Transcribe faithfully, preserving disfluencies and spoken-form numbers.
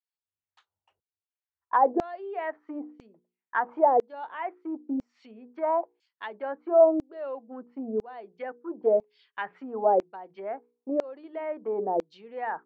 Àjọ E F C C àti àjọ I C P C jẹ́ àjọ tí ó ń gbé ogun ti ìwà ìjẹkújẹ àti ìwà ìbàjẹ́ ní orílẹ̀-èdè Nàìjíríà.